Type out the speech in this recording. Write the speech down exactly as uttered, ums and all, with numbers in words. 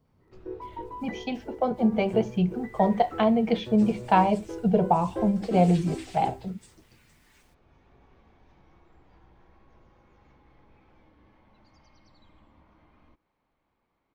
Mit Hilfe von Integra-Sieben konnte eine Geschwindigkeitsüberwachung realisiert werden.